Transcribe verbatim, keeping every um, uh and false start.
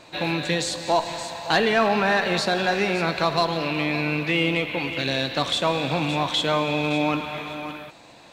فسق اليوم يئس الذين كفروا من دينكم فلا تخشوهم واخشون